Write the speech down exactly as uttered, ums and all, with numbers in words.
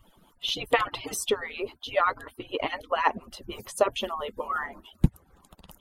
She found history, geography, and Latin to be exceptionally boring.